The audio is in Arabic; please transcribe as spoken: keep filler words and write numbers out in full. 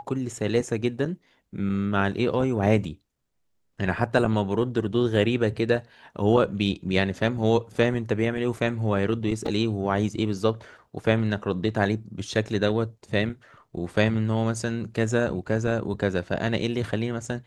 بكل سلاسة جدا مع الاي اي وعادي. انا حتى لما برد ردود غريبة كده، هو بي يعني فاهم، هو فاهم انت بيعمل ايه، وفاهم هو هيرد ويسأل ايه وهو عايز ايه بالظبط، وفاهم انك رديت عليه بالشكل دوت، فاهم، وفاهم ان هو مثلا كذا وكذا وكذا. فانا ايه اللي يخليني مثلا